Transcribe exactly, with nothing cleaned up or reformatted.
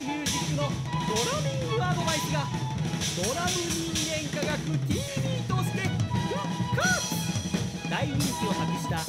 ミュージックのドラミングアドバイスがドラム人間科学 ティーブイ として復活。大人気を博した